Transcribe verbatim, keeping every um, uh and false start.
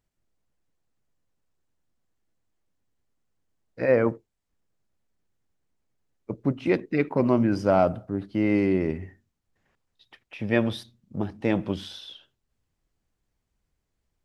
É, eu, eu podia ter economizado, porque tivemos uma- tempos